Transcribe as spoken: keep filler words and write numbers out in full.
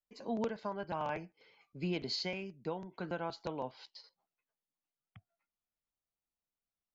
Dit oere fan de dei wie de see donkerder as de loft.